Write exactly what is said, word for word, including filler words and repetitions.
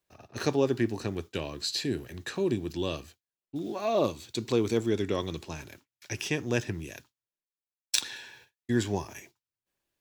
a couple other people come with dogs too, and Cody would love, love to play with every other dog on the planet. I can't let him yet. Here's why.